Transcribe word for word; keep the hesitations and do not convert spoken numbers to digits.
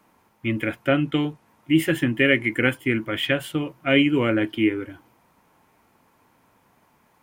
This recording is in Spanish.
Mientras tanto, Lisa se entera que Krusty el payaso ha ido a la quiebra.